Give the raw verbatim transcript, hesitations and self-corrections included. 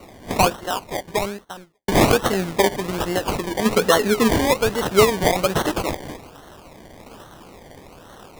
then um, switching both of these nets to the input, right, you can see what they're just really random signals.